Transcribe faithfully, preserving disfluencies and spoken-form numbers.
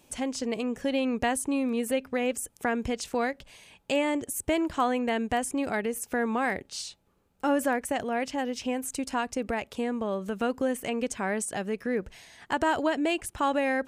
Tension, including Best New Music raves from Pitchfork, and Spin calling them Best New Artists for March. Ozarks at Large had a chance to talk to Brett Campbell, the vocalist and guitarist of the group, about what makes Pallbearer